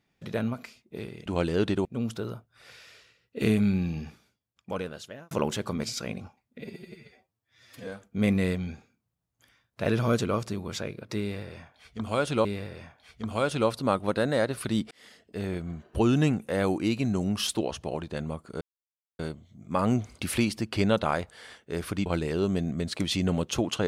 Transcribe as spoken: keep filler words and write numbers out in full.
i Danmark. Øh, du har lavet det, du? Nogle steder. Øh, hvor det har været svært at få lov til at komme med til træning. Øh, ja. Men øh, der er lidt højere til loftet i U S A, og det... Øh, Jamen højere til loftet, øh, Jamen, højere til loftet, Mark. Hvordan er det? Fordi øh, brydning er jo ikke nogen stor sport i Danmark. Øh, mange, de fleste kender dig, øh, fordi du har lavet, men, men skal vi sige nummer to, tre